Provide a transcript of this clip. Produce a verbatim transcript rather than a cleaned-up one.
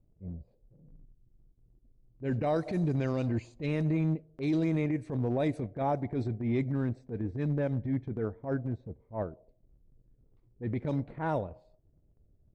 They're darkened in their understanding, alienated from the life of God because of the ignorance that is in them due to their hardness of heart. They become callous